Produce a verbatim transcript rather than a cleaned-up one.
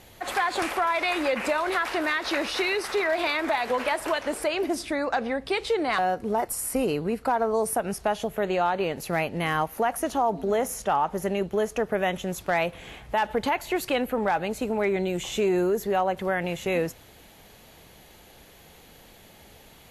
Fashion Friday, you don't have to match your shoes to your handbag. Well, guess what? The same is true of your kitchen now. Uh, let's see. We've got a little something special for the audience right now. Flexitol Bliss Stop is a new blister prevention spray that protects your skin from rubbing so you can wear your new shoes. We all like to wear our new shoes.